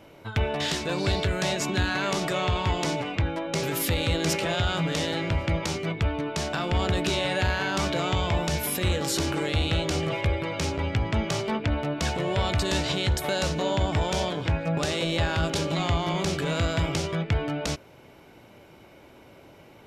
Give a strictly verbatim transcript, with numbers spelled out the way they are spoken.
The winter is now gone, the feeling's coming. I wanna get out on the fields so green. Want to hit the ball way out and longer.